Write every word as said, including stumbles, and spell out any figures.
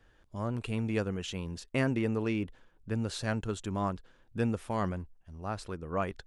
On came the other machines, Andy in the lead, then the Santos Dumont, then the Farman, and lastly the Wright.